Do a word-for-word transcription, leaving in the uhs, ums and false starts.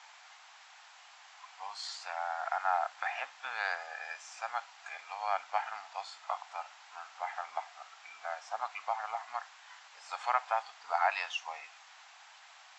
بُص، آه، أنا باحب السمك اللي هو البحر المتوسط أكتر من البحر الأحمر. ال سمك البحر الأحمر الزفارة بتاعته بتبقى عالية شوية.